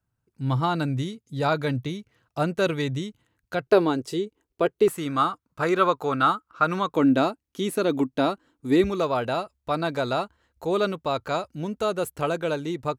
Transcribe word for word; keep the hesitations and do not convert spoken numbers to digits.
ಮಹಾನಂದಿ, ಯಾಗಂಟಿ, ಅಂತರ್ವೇದಿ, ಕಟ್ಟಮಾಂಚಿ, ಪಟ್ಟಿಸೀಮಾ, ಭೈರವಕೋನ, ಹನುಮಕೊಂಡ, ಕೀಸರಗುಟ್ಟ, ವೇಮುಲವಾಡ, ಪನಗಲ, ಕೋಲನುಪಾಕ ಮುಂತಾದ ಸ್ಥಳಗಳಲ್ಲಿ ಭಕ್ತರು